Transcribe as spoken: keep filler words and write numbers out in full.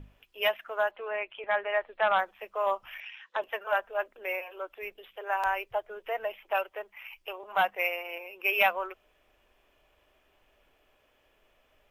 iazko datuekin alderatuta antzeko antzeko datuak lotu dituztela aipatu dute, naiz eta aurten egun bat gehiago